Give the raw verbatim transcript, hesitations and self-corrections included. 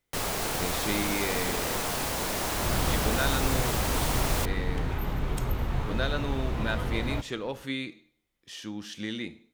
שהיא בונה לנו, בונה לנו מאפיינים של אופי שהוא שלילי.